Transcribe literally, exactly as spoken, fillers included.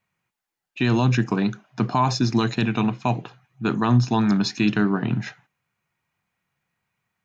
Geologically, the pass is located on a fault that runs along the Mosquito Range.